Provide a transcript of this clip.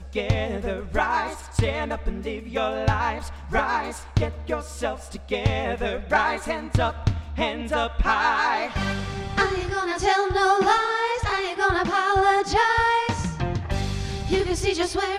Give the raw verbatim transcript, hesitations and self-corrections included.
together, rise, stand up and live your lives, rise, get yourselves together, rise, hands up, hands up high. I ain't gonna tell no lies, I ain't gonna apologize. You can see just where